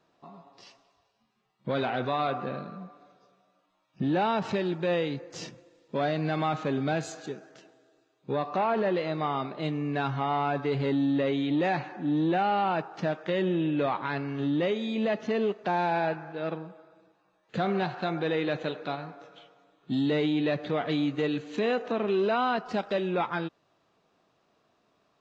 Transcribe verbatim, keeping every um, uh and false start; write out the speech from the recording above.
والعبادة لا في البيت وإنما في المسجد. وقال الإمام إن هذه الليلة لا تقل عن ليلة القدر. كم نهتم بليلة القدر؟ ليلة عيد الفطر لا تقل عن